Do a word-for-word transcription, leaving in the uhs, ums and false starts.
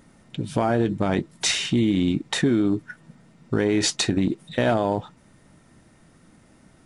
divided by t, two raised to the L